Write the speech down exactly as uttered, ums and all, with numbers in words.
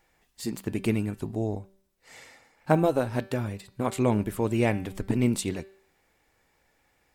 since the beginning of the war. Her mother had died not long before the end of the Peninsula